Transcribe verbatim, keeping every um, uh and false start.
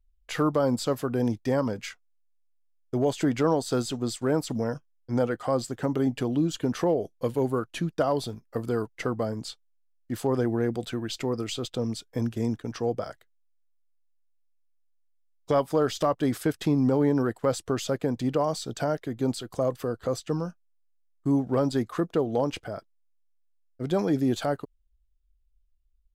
turbine suffered any damage. The Wall Street Journal says it was ransomware and that it caused the company to lose control of over two thousand of their turbines before they were able to restore their systems and gain control back. Cloudflare stopped a fifteen million requests per second DDoS attack against a Cloudflare customer who runs a crypto launchpad. Evidently, the attack